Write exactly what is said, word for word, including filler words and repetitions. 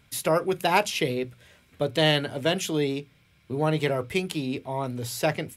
Start with that shape, but then eventually we want to get our pinky on the second